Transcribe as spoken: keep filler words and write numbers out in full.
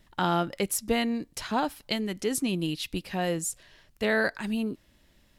Um, it's been tough in the Disney niche because there, I mean,